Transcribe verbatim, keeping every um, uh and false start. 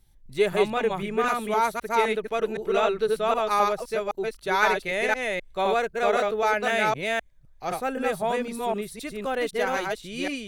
जे हमर बीमा स्वास्थ्य केंद्र पर उपलब्ध सब आवश्यक उपचारकेँ कवर करत वा नहि। असल में हम ई सुनिश्चित करय चाहैत छी